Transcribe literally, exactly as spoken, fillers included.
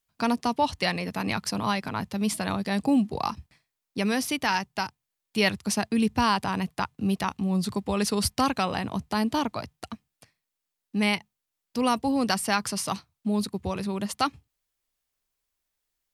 kannattaa pohtia niitä tämän jakson aikana, että mistä ne oikein kumpuaa. Ja myös sitä, että tiedätkö sä ylipäätään, että mitä muun sukupuolisuus tarkalleen ottaen tarkoittaa. Me tullaan puhumaan tässä jaksossa muun sukupuolisuudesta.